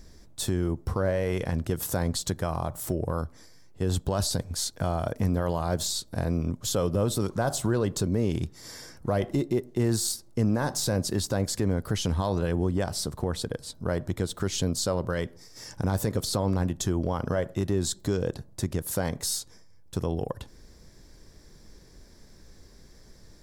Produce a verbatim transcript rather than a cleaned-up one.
to pray and give thanks to God for his blessings uh, in their lives. And so those are, that's really, to me, right, it, it is, in that sense, is Thanksgiving a Christian holiday? Well, yes, of course it is, right? Because Christians celebrate, and I think of Psalm ninety-two one, right? It is good to give thanks to the Lord.